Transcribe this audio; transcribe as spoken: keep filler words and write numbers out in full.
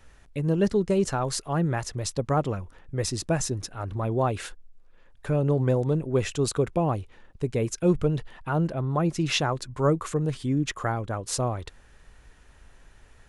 In the little gatehouse I met Mister Bradlow, Missus Besant, and my wife. Colonel Milman wished us goodbye, the gate opened, and a mighty shout broke from the huge crowd outside.